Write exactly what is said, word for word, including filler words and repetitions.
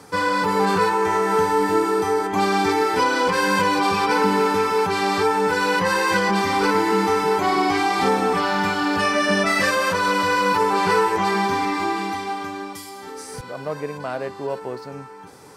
I'm not getting married to a person